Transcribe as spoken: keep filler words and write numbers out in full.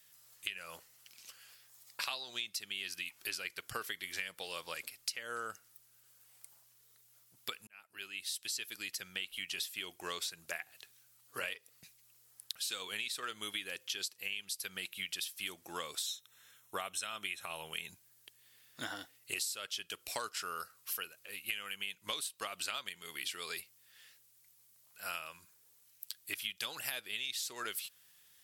you know, Halloween to me is the is like the perfect example of like terror, but not really specifically to make you just feel gross and bad, right? So any sort of movie that just aims to make you just feel gross, Rob Zombie's Halloween uh-huh. is such a departure for that. You know what I mean? Most Rob Zombie movies, really. Um, if you don't have any sort of